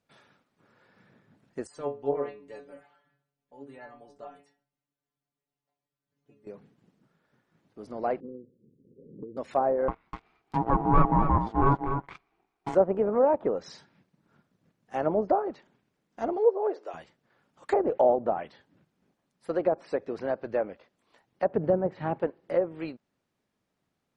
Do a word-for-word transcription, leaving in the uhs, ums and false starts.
It's so boring, Denver. All the animals died. Big deal. There was no lightning. There was no fire. There's nothing even miraculous. Animals died. Animals always die. Okay, they all died. So they got sick. There was an epidemic. Epidemics happen every